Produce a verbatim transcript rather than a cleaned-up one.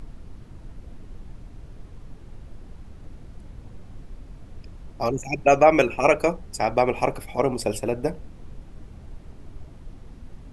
انا ساعات بقى بعمل حركه ساعات بعمل حركه في حوار المسلسلات ده.